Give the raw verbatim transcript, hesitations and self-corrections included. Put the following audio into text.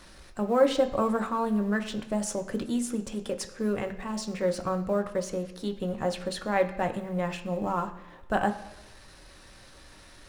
A warship overhauling a merchant vessel could easily take its crew and passengers on board for safekeeping as prescribed by international law, but a